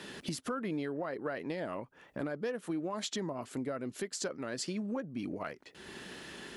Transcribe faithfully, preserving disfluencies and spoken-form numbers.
He's pretty near white right now, and I bet if we washed him off and got him fixed up nice, he would be white.